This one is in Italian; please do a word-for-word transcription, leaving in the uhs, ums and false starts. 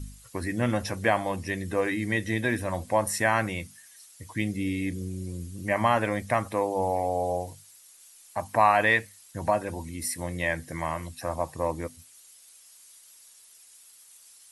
così. Noi non ci abbiamo genitori, i miei genitori sono un po' anziani e quindi mh, mia madre ogni tanto appare, mio padre pochissimo, niente, ma non ce la fa proprio.